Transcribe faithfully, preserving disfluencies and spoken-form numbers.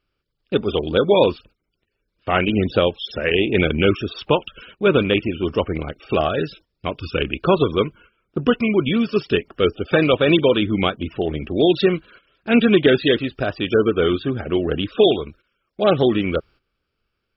It was all there was. Finding himself, say, in a noted spot where the natives were dropping like flies, not to say because of them, the Briton would use the stick both to fend off anybody who might be falling towards him and to negotiate his passage over those who had already fallen, while holding the